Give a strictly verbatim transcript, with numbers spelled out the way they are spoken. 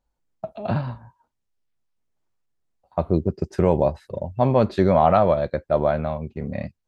아, 그것도 들어봤어. 한번 지금 알아봐야겠다, 말 나온 김에.